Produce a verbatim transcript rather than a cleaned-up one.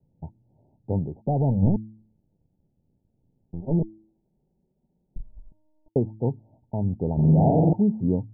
donde estaban esto ante la mirada del juicio